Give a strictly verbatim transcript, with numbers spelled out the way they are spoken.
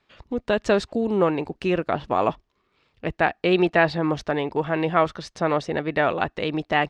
Mutta että se olisi kunnon niin kuin kirkas valo. Että ei mitään semmoista, niin kuin hän niin hauskasti sanoi siinä videolla, että ei mitään